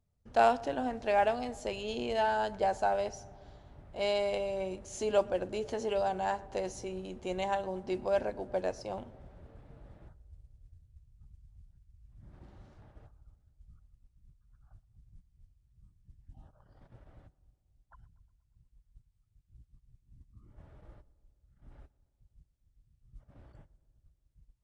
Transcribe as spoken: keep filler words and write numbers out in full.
Todos te los entregaron enseguida, ya sabes eh, si lo perdiste, si lo ganaste, si tienes algún tipo de recuperación.